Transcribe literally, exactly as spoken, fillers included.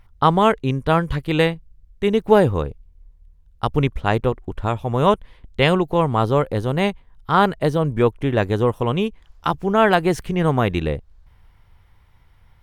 আমাৰ ইণ্টাৰ্ণ থাকিলে তেনেকুৱাই হয়। আপুনি ফ্লাইটত উঠাৰ সময়ত তেওঁলোকৰ মাজৰ এজনে আন এজন ব্যক্তিৰ লাগেজৰ সলনি আপোনাৰ লাগেজখিনি নমাই দিলে।